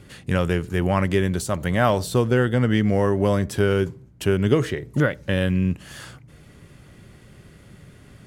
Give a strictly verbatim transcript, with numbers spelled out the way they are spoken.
you know, they they want to get into something else, so they're going to be more willing to to negotiate. Right. And